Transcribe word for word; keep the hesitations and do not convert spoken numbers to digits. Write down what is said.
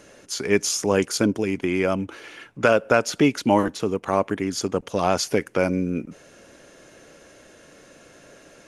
It's it's like simply the um that that speaks more to the properties of the plastic than